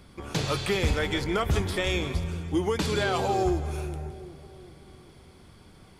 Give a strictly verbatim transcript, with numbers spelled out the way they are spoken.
Again, like it's nothing changed. We went through that whole